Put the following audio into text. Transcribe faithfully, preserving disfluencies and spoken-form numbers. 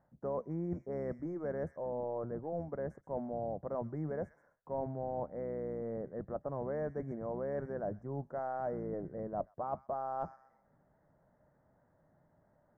y eh, víveres o legumbres como, perdón, víveres como eh, el plátano verde, guineo verde, la yuca, el, el, la papa,